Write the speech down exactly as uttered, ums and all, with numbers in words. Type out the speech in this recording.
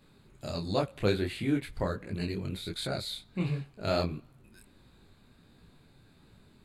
uh, luck plays a huge part in anyone's success. Mm-hmm. Um,